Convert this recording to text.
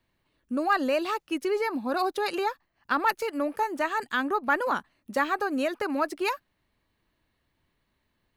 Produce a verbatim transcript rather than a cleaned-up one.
ᱱᱚᱶᱟ ᱞᱮᱞᱦᱟ ᱠᱤᱪᱨᱤᱡᱮᱢ ᱦᱚᱨᱚᱜ ᱚᱪᱚᱭᱮᱫ ᱞᱮᱭᱟ ? ᱟᱢᱟᱜ ᱪᱮᱫ ᱱᱚᱝᱠᱟᱱ ᱡᱟᱦᱟᱱ ᱟᱸᱜᱨᱚᱯ ᱵᱟᱹᱱᱩᱜᱼᱟ ᱡᱟᱦᱟᱸ ᱫᱚ ᱧᱮᱞᱛᱮ ᱢᱚᱡ ᱜᱮᱭᱟ ?